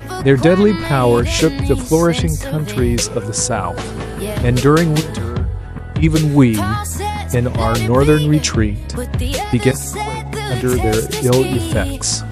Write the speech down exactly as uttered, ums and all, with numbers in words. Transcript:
Their deadly power shook the flourishing countries of the South, and during winter, even we, in our northern retreat, began to quake under their ill effects.